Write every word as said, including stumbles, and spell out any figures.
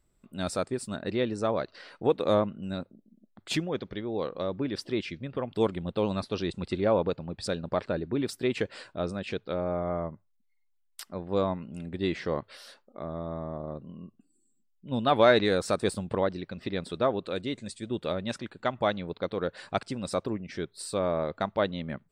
соответственно, реализовать. Вот к чему это привело? Были встречи в Минпромторге, мы, у нас тоже есть материал об этом, мы писали на портале. Были встречи, значит, в, где еще... Ну, на Вайре, соответственно, мы проводили конференцию, да, вот деятельность ведут несколько компаний, вот, которые активно сотрудничают с компаниями